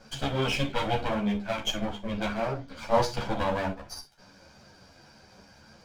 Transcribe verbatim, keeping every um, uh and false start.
داشته باشید و بدانید هرچه رخ می‌دهد خواست خداوند است.